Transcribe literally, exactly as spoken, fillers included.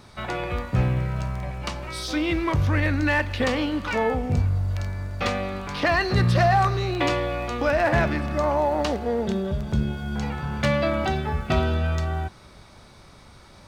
Seen my friend that came cold. Can you tell me where have you gone?